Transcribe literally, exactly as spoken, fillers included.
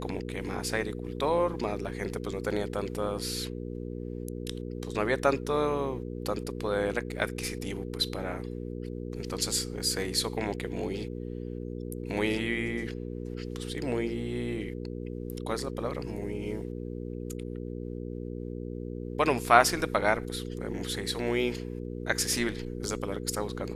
como que más agricultor, más la gente pues no tenía tantas, pues no había tanto, tanto poder adquisitivo pues para, entonces se hizo como que muy, muy, pues sí, muy, ¿cuál es la palabra? Muy, bueno, fácil de pagar, pues se hizo muy accesible, es la palabra que estaba buscando.